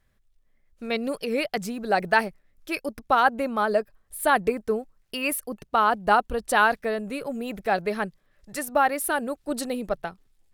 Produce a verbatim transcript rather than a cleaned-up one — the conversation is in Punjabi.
ਮੈਨੂੰ ਇਹ ਅਜੀਬ ਲੱਗਦਾ ਹੈ ਕੀ ਉਤਪਾਦ ਦੇ ਮਾਲਕ ਸਾਡੇ ਤੋਂ ਇਸ ਉਤਪਾਦ ਦਾ ਪ੍ਰਚਾਰ ਕਰਨ ਦੀ ਉਮੀਦ ਕਰਦੇ ਹਨ ਜਿਸ ਬਾਰੇ ਸਾਨੂੰ ਕੁੱਝ ਨਹੀਂ ਪਤਾ।